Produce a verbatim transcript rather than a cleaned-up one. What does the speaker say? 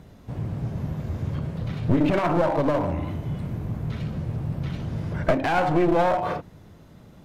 We cannot walk alone. And as we walk,